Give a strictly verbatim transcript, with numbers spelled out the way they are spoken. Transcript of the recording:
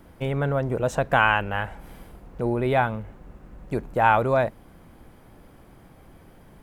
นี่มันวันหยุดราชการนะดูหรือยังหยุดยาวด้วย